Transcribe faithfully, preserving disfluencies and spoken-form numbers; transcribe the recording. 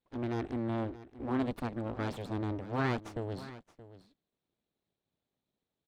I mean, and the, one of the technical advisors on End of Life, who was